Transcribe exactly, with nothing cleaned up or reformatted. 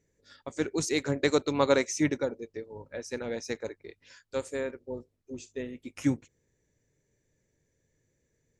और फिर उस एक घंटे को तुम अगर एक्सीड कर देते हो ऐसे ना वैसे करके, तो फिर वो पूछते हैं कि क्यों।